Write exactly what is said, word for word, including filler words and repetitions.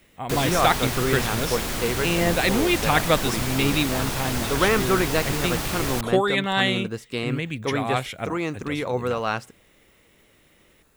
Uh, my stocking for Christmas, and I know we had talked about this maybe one time last year. The Rams don't exactly have a ton of momentum Corey and I, coming into this game, maybe going Josh, just three and three over the last